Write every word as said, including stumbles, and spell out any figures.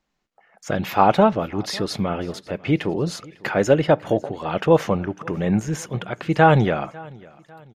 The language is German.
Sein Vater war Lucius Marius Perpetuus, kaiserlicher Prokurator von Lugdunensis und Aquitania.